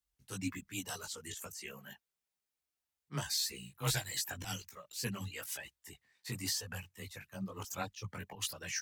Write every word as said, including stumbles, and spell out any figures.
di pipì dalla soddisfazione. «Ma sì, cosa resta d'altro se non gli affetti?» si disse Bertè cercando lo straccio preposto ad asciugare